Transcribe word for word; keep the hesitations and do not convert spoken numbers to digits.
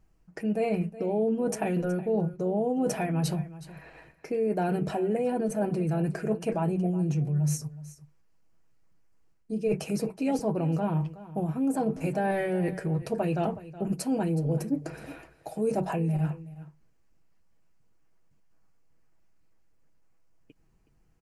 근데 너무 잘 놀고 너무 잘 마셔. 그 나는 발레 하는 사람들이 나는 그렇게 많이 먹는 줄 몰랐어. 이게 계속 뛰어서 그런가? 어, 항상 배달 그 오토바이가 엄청 많이 오거든? 거의 다 발레야.